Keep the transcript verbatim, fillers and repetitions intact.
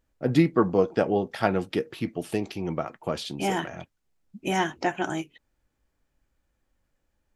a deeper book that will kind of get people thinking about questions yeah. that matter. Yeah, definitely.